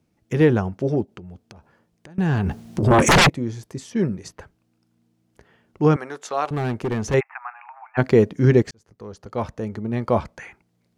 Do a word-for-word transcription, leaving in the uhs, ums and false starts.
Edellä on puhuttu, mutta tänään puhumme erityisesti synnistä. Luemme nyt saarnaajan kirjan seitsemännen luvun jakeet yhdeksästoista kaksikymmentäkaksi.